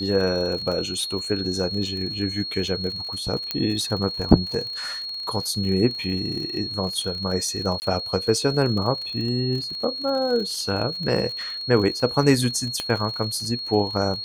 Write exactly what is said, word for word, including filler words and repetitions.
Puis, euh, bah, juste au fil des années, j'ai j'ai vu que j'aimais beaucoup ça, puis ça m'a permis de continuer, puis éventuellement essayer d'en faire professionnellement, puis c'est pas mal ça, mais, mais oui, ça prend des outils différents, comme tu dis, pour, euh,